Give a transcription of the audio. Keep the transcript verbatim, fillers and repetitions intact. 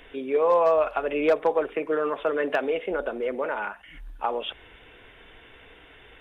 Y yo abriría un poco el círculo no solamente a mí, sino también, bueno, a, a vosotros.